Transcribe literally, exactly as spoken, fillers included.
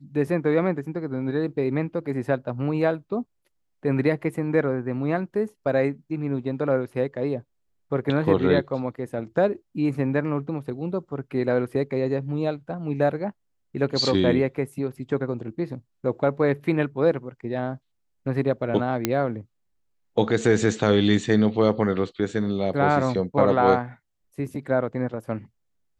decente, obviamente. Siento que tendría el impedimento que si saltas muy alto, tendrías que ascenderlo desde muy antes para ir disminuyendo la velocidad de caída. Porque no serviría Correcto. como que saltar y encender en los últimos segundos porque la velocidad de caída ya es muy alta, muy larga, y lo que provocaría Sí. es que sí o sí choque contra el piso, lo cual puede fin el poder porque ya no sería para O, nada viable. o que se desestabilice y no pueda poner los pies en la Claro, posición por para poder. la... Sí, sí, claro, tienes razón.